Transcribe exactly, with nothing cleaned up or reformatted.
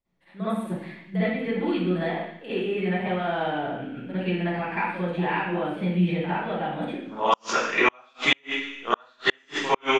Nossa, deve ter doído, né? Ele naquela, naquele, naquela cápsula de água sendo injetado, o adamante. Nossa, eu acho que, eu acho que esse foi o